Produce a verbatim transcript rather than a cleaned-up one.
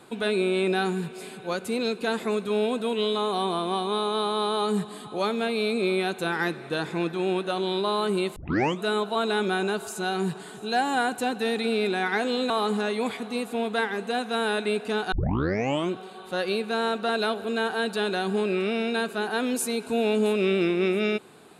بينه وتلك حدود الله ومن يتعد حدود الله فقد ظلم نفسه لا تدري لعل الله يحدث بعد ذلك أمرا فإذا بلغن أجلهن فأمسكوهن